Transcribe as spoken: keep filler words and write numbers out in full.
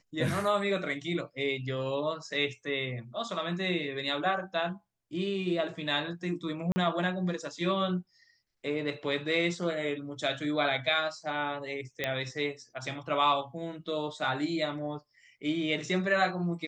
Y él, no, no, amigo, tranquilo. Eh, yo, este, no, solamente venía a hablar, tal. Y al final te- tuvimos una buena conversación. Eh, después de eso, el muchacho iba a la casa, este, a veces hacíamos trabajo juntos, salíamos. Y él siempre era como que